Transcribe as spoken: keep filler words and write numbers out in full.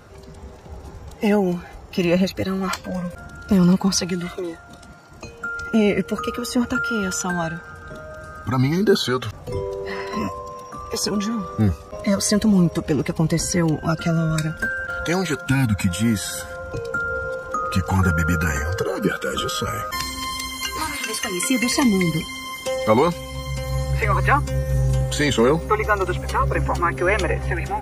Eu queria respirar um ar puro. Eu não consegui dormir. E por que que o senhor tá aqui essa hora? Pra mim ainda é cedo. Seu John, hum. eu sinto muito pelo que aconteceu àquela hora. Tem um ditado que diz que quando a bebida entra, a verdade sai. Ah, desconhecido chamando. Alô? Senhor John? Sim, sou eu. Tô ligando do hospital pra informar que o Emery, seu irmão,